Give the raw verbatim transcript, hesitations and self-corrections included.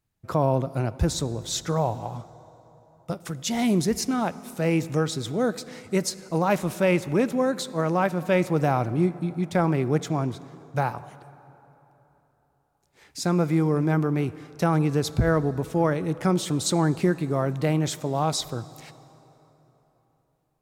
called an epistle of straw. But for James, it's not faith versus works. It's a life of faith with works or a life of faith without them. You, you, you tell me which one's valid. Some of you will remember me telling you this parable before. It, it comes from Søren Kierkegaard, the Danish philosopher.